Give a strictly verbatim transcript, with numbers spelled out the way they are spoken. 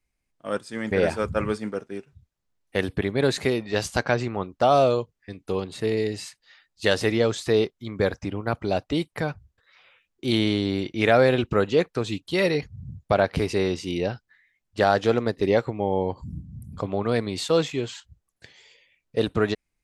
A ver si me Vea, interesa tal vez invertir. el primero es que ya está casi montado, entonces ya sería usted invertir una platica y ir a ver el proyecto si quiere para que se decida. Ya yo lo metería como, como uno de mis socios. El proyecto